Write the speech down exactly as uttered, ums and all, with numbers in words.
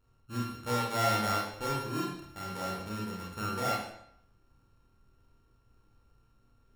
You can turn that out first, and then turn that.